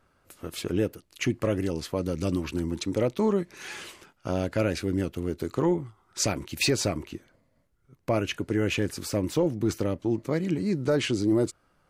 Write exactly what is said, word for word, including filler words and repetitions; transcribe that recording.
все лето. Чуть прогрелась вода до нужной ему температуры. Карась выметывает икру. Самки, все самки. Парочка превращается в самцов, быстро оплодотворили и дальше занимается